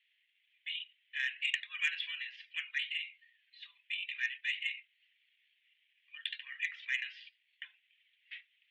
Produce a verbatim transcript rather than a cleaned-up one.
b. And a to the power minus one is one by a. So b divided by a equal to the power x minus two.